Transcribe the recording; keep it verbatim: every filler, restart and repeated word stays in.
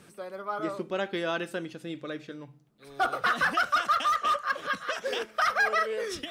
Stai nervato? E supărat că are Sami șase mii pe live și el nu.